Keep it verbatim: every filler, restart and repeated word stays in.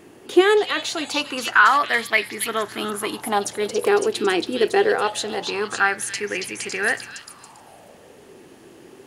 Can actually take these out. There's like these little things that you can unscrew and take out, which might be the better option to do, but I was too lazy to do it.